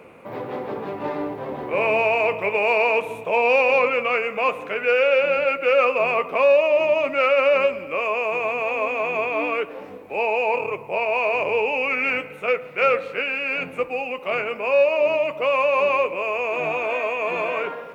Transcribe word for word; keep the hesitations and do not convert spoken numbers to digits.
Как в стольной Москве белокаменной вор по улице бежит с булкой маковой.